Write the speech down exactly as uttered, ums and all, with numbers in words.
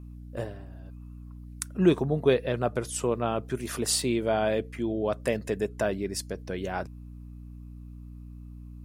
Eh, lui comunque è una persona più riflessiva e più attenta ai dettagli rispetto agli altri.